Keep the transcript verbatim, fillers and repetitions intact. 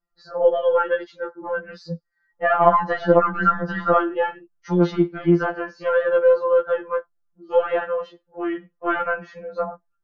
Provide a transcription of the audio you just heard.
olan olaylar içinde kullanabilirsin. Yani avantajları var, dezavantajları var. Yani çoğu şey zaten siyah ya da beyaz olarak ayırmak zor yani o, şey, o, o yönden düşündüğün zaman.